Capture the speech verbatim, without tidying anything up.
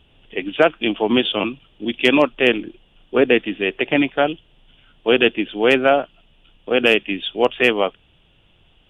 exact information, we cannot tell whether it is a technical, whether it is weather, whether it is whatever